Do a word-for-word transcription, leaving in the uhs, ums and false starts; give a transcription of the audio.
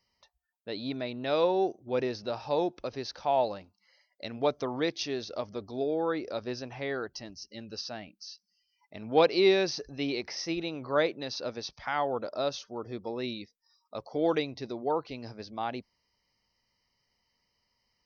that ye may know what is the hope of His calling, and what the riches of the glory of His inheritance in the saints, and what is the exceeding greatness of His power to usward who believe, according to the working of His mighty power.